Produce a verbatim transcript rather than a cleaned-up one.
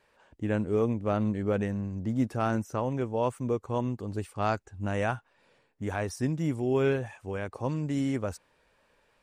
die dann irgendwann über den digitalen Zaun geworfen bekommt und sich fragt, naja, wie heiß sind die wohl, woher kommen die, was